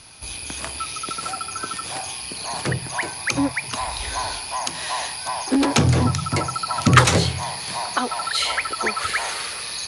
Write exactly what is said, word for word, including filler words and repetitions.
Ouch. Ouch. Oof.